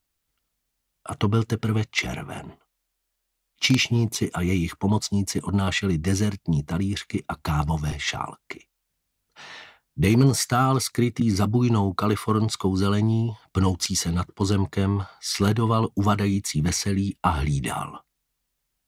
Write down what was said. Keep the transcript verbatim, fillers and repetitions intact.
A to byl teprve červen. Číšníci a jejich pomocníci odnášeli dezertní talířky a kávové šálky. Damon stál skrytý za bujnou kalifornskou zelení, pnoucí se nad pozemkem, sledoval uvadající veselí a hlídal.